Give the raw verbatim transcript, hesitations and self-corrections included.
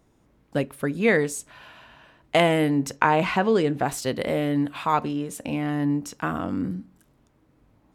like for years. And I heavily invested in hobbies and, um,